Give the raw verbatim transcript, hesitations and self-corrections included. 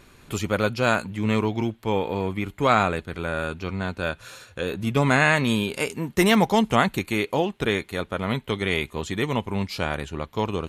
Si parla già di un Eurogruppo virtuale per la giornata eh, di domani e teniamo conto anche che oltre che al Parlamento greco si devono pronunciare sull'accordo